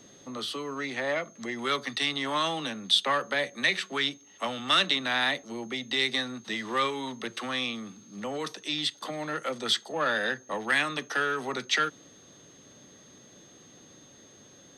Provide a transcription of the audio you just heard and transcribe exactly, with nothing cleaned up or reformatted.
On the sewer rehab, we will continue on and start back next week. On Monday night, we'll be digging the road between northeast corner of the square around the curve with a church.